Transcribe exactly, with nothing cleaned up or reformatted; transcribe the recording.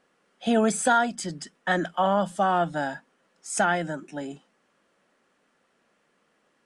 He recited an Our Father silently.